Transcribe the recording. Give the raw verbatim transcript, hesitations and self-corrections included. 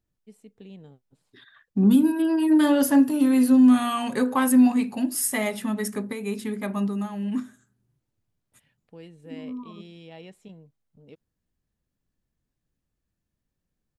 disciplinas. Menina, você não tem juízo, não. Eu quase morri com sete uma vez que eu peguei, tive que abandonar uma. Pois é, e aí assim,